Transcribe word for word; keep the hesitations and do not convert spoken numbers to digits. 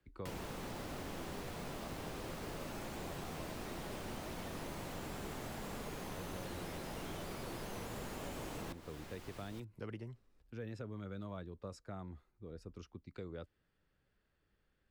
Go. Vítajte páni. Dobrý deň. Že dnes sa budeme venovať otázkam, ktoré sa trošku týkajú viac